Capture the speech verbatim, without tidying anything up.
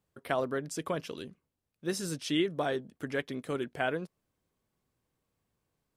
are calibrated sequentially. This is achieved by projecting coded patterns